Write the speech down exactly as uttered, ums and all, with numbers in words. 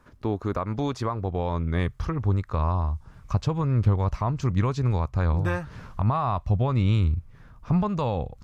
또 그 남부지방법원의 풀을 보니까 가처분 결과가 다음 주로 미뤄지는 것 같아요. 네. 아마 법원이 한 번 더